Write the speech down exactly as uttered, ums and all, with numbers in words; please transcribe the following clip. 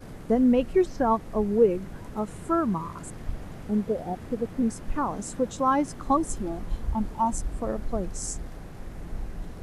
Then make yourself a wig of fir moss and go up to the king's palace, which lies close here, and ask for a place.